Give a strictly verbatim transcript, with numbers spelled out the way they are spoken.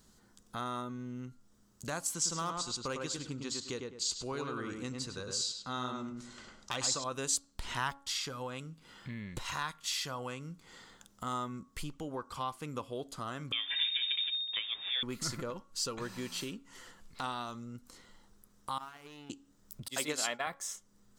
Um, that's the, the synopsis, synopsis, but I guess, I guess we can just get spoilery into this. Um, I, I saw this packed showing, hmm. packed showing. Um, people were coughing the whole time weeks ago, so we're Gucci. Um, I, Did you I see guess, it in IMAX?